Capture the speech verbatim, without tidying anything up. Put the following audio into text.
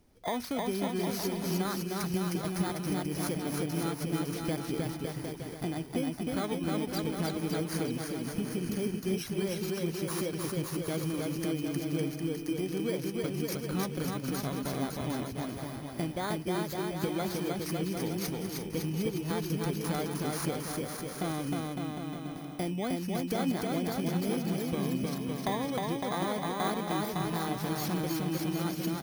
Also, Davis is not not not attacked the ship and did not not expected. And I think probably probably because he can take this risk with the ship if he doesn't like doing this risk. There's a risk, but he's confident himself at that point. And that that the rest of the people that he really has to take charge of the ship. Um, And once he's done that, once he's made his phone, all of the odd oddities he has is somebody who's not